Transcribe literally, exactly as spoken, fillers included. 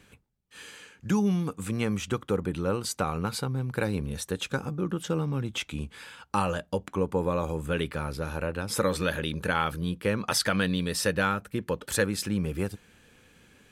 Dům, v němž doktor bydlel, stál na samém kraji městečka a byl docela maličký, ale obklopovala ho veliká zahrada s rozlehlým trávníkem a s kamennými sedátky pod převislými větvemi.